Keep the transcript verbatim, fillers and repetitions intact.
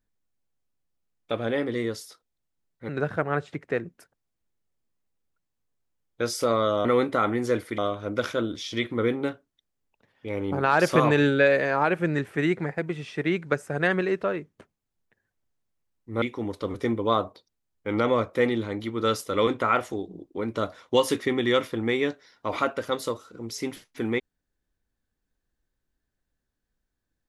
طب هنعمل ايه يا اسطى؟ ندخل معانا شريك تالت. يا اسطى، انا وانت عاملين زي الفيل، هندخل شريك ما بيننا؟ انا يعني عارف ان صعب. ال... عارف ان الفريق ما يحبش الشريك، بس هنعمل ايه طيب؟ ما فيكم مرتبطين ببعض. انما التاني اللي هنجيبه ده يا اسطى، لو انت عارفه وانت واثق فيه مليار في المية، او حتى خمسة وخمسين في المية،